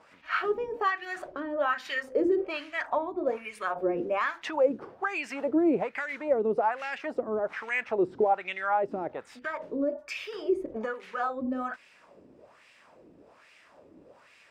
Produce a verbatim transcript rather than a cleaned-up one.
Having fabulous eyelashes is a thing that all the ladies love right now. To a crazy degree. Hey, Cardi B, are those eyelashes or are tarantulas squatting in your eye sockets? But Latisse, the well-known